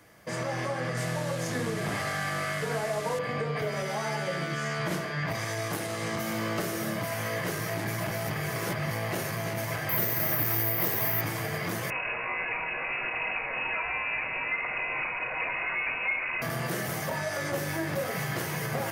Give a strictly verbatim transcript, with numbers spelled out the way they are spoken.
It's not my misfortune that I have opened up their eyes. Fire of freedom.